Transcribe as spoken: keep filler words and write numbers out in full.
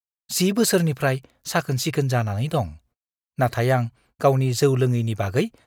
जि बोसोरनिफ्राय साखोन-सिखोन जानानै दं, नाथाय आं गावनि जौ लोङैनि बागै